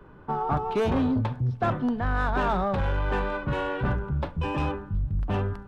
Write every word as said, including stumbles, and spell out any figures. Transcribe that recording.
I can't stop now.